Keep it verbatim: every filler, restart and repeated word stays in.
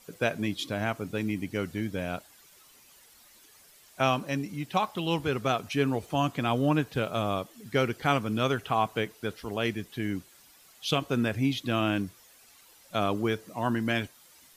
that that needs to happen, they need to go do that. Um, and you talked a little bit about General Funk, and I wanted to uh, go to kind of another topic that's related to something that he's done uh, with Army Man-